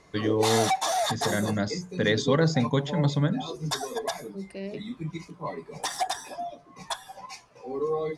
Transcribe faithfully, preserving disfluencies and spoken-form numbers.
yo que serán unas tres horas en coche más o menos. Okay.